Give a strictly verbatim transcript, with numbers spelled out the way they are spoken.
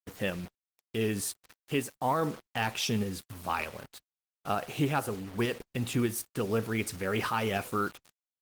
with him is his arm action is violent. Uh, he has a whip into his delivery. It's very high effort.